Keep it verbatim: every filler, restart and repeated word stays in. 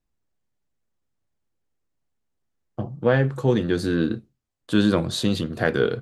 哦，vibe coding 就是就是这种新形态的